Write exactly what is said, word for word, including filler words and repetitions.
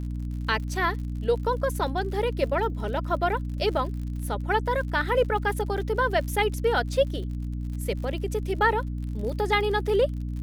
ଆଚ୍ଛା, ଲୋକଙ୍କ ସମ୍ବନ୍ଧରେ କେବଳ ଭଲ ଖବର ଏବଂ ସଫଳତାର କାହାଣୀ ପ୍ରକାଶ କରୁଥିବା ୱେବ୍‌ସାଇଟ୍ସ୍ ବି ଅଛି କି? ସେପରି କିଛି ଥିବାର ମୁଁ ତ ଜାଣି ନଥିଲି।